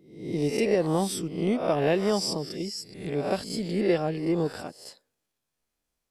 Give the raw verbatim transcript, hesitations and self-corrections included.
Il est également soutenu par l'Alliance centriste et le Parti libéral-démocrate.